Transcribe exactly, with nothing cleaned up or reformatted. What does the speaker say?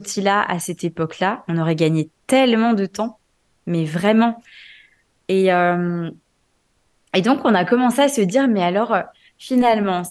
outil-là à cette époque-là, on aurait gagné tellement de temps, mais vraiment. Et, euh, et donc, on a commencé à se dire, mais alors, finalement,